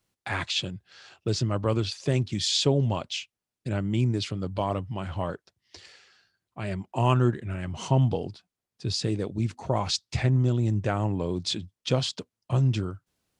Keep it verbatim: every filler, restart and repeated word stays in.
action. Listen, my brothers, thank you so much. And I mean this from the bottom of my heart. I am honored and I am humbled to say that we've crossed ten million downloads just under